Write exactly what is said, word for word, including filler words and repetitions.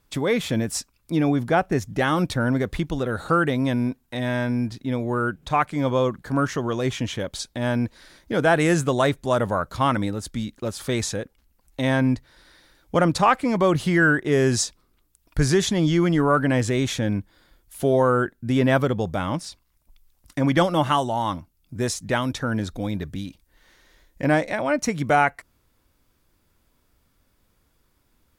situation. It's, you know, we've got this downturn. We got people that are hurting, and, and, you know, we're talking about commercial relationships, and, you know, that is the lifeblood of our economy. Let's be, let's face it. And what I'm talking about here is positioning you and your organization for the inevitable bounce. And we don't know how long this downturn is going to be. And I, I want to take you back